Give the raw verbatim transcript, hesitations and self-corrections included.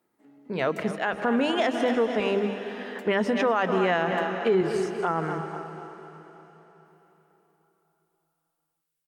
You know, because uh, for me, a central theme, I mean, a central idea is um,